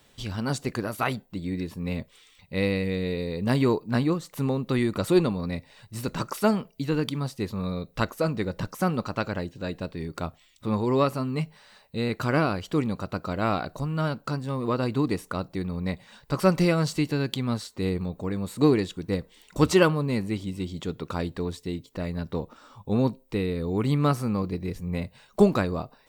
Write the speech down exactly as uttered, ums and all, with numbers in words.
話してくださいっていうですね、えー、内容、内容、質問というかそういうのもね、実はたくさんいただきまして、そのたくさんというかたくさんの方からいただいたというか、そのフォロワーさんね、えー、から一人の方からこんな感じの話題どうですかっていうのをね、たくさん提案していただきまして、もうこれもすごい嬉しくて、こちらもね、ぜひぜひちょっと回答していきたいなと思っておりますのでですね、今回は